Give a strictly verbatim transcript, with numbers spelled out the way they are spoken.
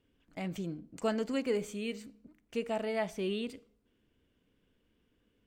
En fin, cuando tuve que decidir qué carrera seguir,